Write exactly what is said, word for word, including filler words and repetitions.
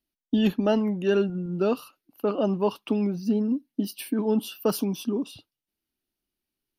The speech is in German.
Ihr mangelnder Verantwortungssinn ist für uns fassungslos.